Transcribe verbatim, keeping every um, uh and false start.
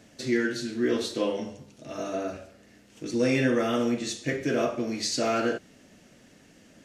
Here, this is real stone. Uh, it was laying around and we just picked it up and we sawed it.